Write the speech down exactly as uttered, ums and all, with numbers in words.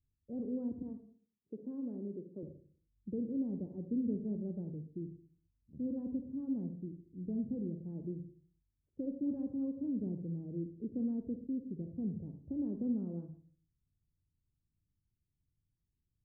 ‘Yar uwata, ki kama ni da kyau, don ina da abin da zan raba da ke. Kura ta kama shi don kar ya faɗo. Sai kura ta hau kan gajimare, ita ma ta ci shi da kanta, tana gamawa